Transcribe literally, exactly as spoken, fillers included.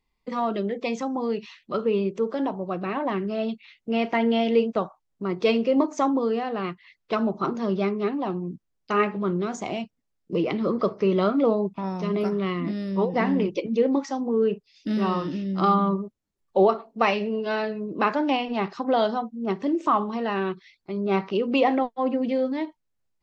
thôi đừng nói trên sáu mươi, bởi vì tôi có đọc một bài báo là nghe nghe tai nghe liên tục mà trên cái mức sáu mươi á, là trong một khoảng thời gian ngắn là tai của mình nó sẽ bị ảnh hưởng cực kỳ lớn luôn, Ờ, cho nên có. là Ừ, cố gắng điều ừ, chỉnh dưới mức sáu mươi. ừ, Rồi ừ. ờ, ủa vậy ờ, bà có nghe nhạc không lời không, nhạc thính phòng hay là nhạc kiểu piano du dương á?